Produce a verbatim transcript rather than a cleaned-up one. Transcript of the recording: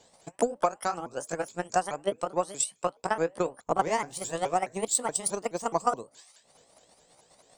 Pół parkanu ze tego cmentarza, by podłożyć pod prawy próg. Obawiałem się, że Lewarek nie wytrzyma ciężaru tego samochodu.